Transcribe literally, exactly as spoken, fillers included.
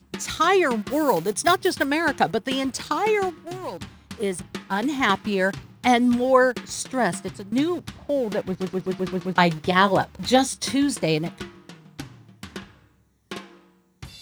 entire world, it's not just America, but the entire world is unhappier and more stressed. It's a new poll that was, was, was, was, was by Gallup just Tuesday, and it